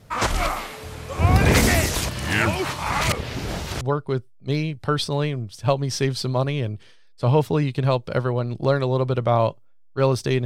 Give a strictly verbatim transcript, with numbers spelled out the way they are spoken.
Work with me personally and help me save some money. And so hopefully you can help everyone learn a little bit about real estate